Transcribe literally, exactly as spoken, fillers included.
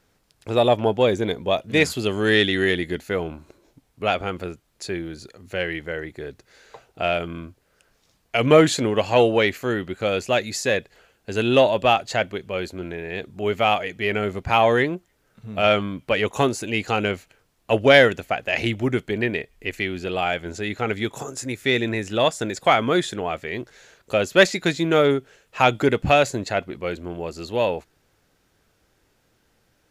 because I love my boys, innit? But this yeah. was a really, really good film. Black Panther two was very, very good. Um, emotional the whole way through because, like you said, there's a lot about Chadwick Boseman in it without it being overpowering. Mm-hmm. Um, but you're constantly kind of aware of the fact that he would have been in it if he was alive, and so you kind of you're constantly feeling his loss, and it's quite emotional, I think, because especially because you know how good a person Chadwick Boseman was as well.